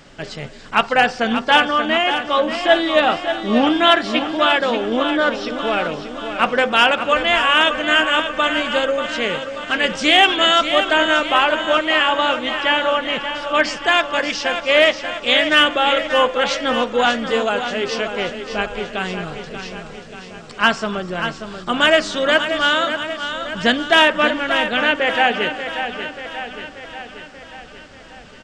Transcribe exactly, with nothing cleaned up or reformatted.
આપણા સંતાનોને કૌશલ્ય હુનર શીખવાડો, હુનર શીખવાડો. આપણે બાળકોને આ જ્ઞાન આપવાની જરૂર છે. અને જે માં પોતાના બાળકોને આવા વિચારોની સ્પષ્ટતા કરી શકે એના બાળકો કૃષ્ણ ભગવાન જેવા થઈ શકે, બાકી કાંઈ ન થઈ શકે. આ સમજવાનું. અમારે સુરતમાં જનતા એપાર્ટમેન્ટ ઘણા બેઠા છે.